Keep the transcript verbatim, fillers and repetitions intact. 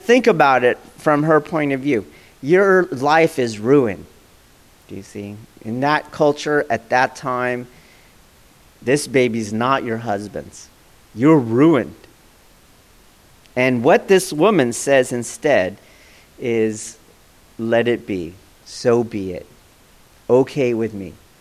Think about it from her point of view. Your life is ruined. Do you see? In that culture, at that time, this baby's not your husband's. You're ruined. And what this woman says instead is, let it be. So be it. Okay with me.